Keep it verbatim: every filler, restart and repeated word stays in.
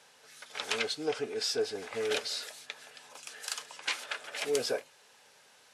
And there's nothing that says in here. It's, where's that